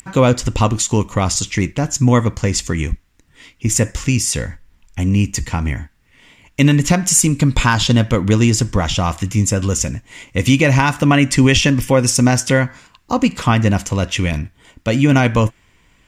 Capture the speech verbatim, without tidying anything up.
Go out to the public school across the street. That's more of a place for you." He said, "Please, sir, I need to come here." In an attempt to seem compassionate, but really as a brush off, the dean said, "Listen, if you get half the money tuition before the semester, I'll be kind enough to let you in. But you and I both..."